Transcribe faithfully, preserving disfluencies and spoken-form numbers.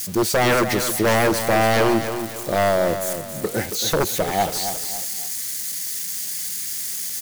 This hour just flies by, uh, it's so fast.